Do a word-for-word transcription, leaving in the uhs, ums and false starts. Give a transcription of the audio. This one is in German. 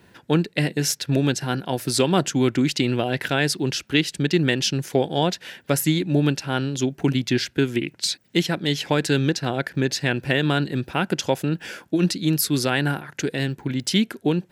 Und er ist momentan auf Sommertour durch den Wahlkreis und spricht mit den Menschen vor Ort, was sie momentan so politisch bewegt. Ich habe mich heute Mittag mit Herrn Pellmann im Park getroffen und ihn zu seiner aktuellen Politik und